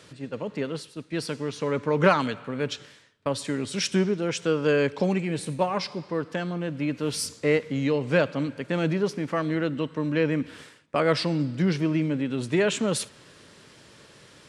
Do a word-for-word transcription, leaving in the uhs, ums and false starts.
Gjitha pa tjetër, pjesa kryesore e programit, përveç pasqyrës së shtypit, është edhe komunikimi së bashku për temën e ditës e jo vetëm. Tek tema e ditës, në një farë mënyrë do të përmbledhim pak a shumë dy zhvillime ditës djeshme.